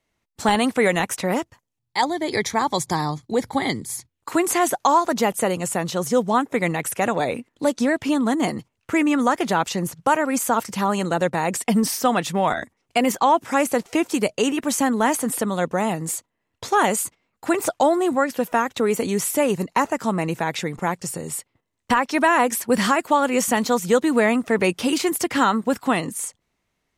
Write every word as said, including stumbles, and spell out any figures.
Planning for your next trip? Elevate your travel style with Quince. Quince has all the jet-setting essentials you'll want for your next getaway, like European linen, premium luggage options, buttery soft Italian leather bags, and so much more. And is all priced at fifty to eighty percent less than similar brands. Plus, Quince only works with factories that use safe and ethical manufacturing practices. Pack your bags with high-quality essentials you'll be wearing for vacations to come with Quince.